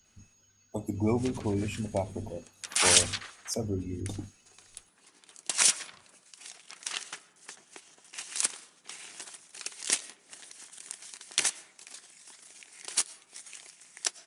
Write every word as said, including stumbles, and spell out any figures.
of the Global Coalition of Africa for several years.